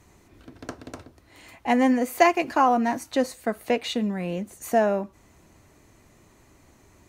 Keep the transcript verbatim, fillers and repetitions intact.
And then the second column, that's just for fiction reads. So